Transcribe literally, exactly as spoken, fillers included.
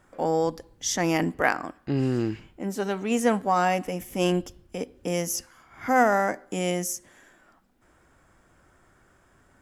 old Cheyenne Brown. Mm. And so the reason why they think it is her is